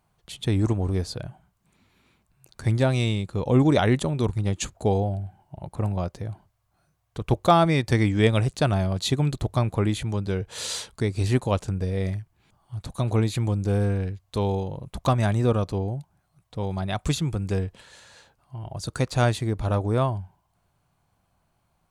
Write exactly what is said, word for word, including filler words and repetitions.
진짜 이유를 모르겠어요. 굉장히 그 얼굴이 알 정도로 굉장히 춥고 어, 그런 것 같아요. 또 독감이 되게 유행을 했잖아요. 지금도 독감 걸리신 분들 꽤 계실 것 같은데 어, 독감 걸리신 분들 또 독감이 아니더라도 또 많이 아프신 분들 어, 어서 쾌차하시길 바라고요.